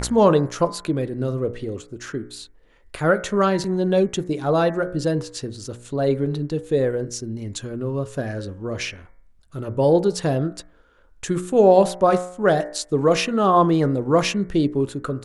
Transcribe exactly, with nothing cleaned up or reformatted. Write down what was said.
Next morning, Trotsky made another appeal to the troops, characterizing the note of the Allied representatives as a flagrant interference in the internal affairs of Russia, and a bold attempt to force by threats the Russian army and the Russian people to continue